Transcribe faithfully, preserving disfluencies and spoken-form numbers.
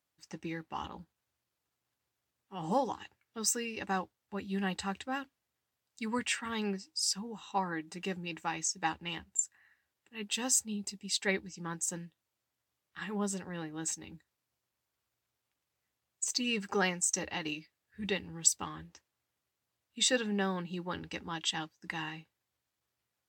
the beer bottle. A whole lot. Mostly about what you and I talked about. You were trying so hard to give me advice about Nance. But I just need to be straight with you, Munson. I wasn't really listening. Steve glanced at Eddie, who didn't respond. He should have known he wouldn't get much out of the guy.